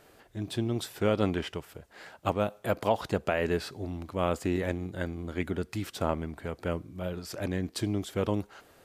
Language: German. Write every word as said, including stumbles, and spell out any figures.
entzündungsfördernde Stoffe. Aber er braucht ja beides, um quasi ein, ein Regulativ zu haben im Körper, weil es eine Entzündungsförderung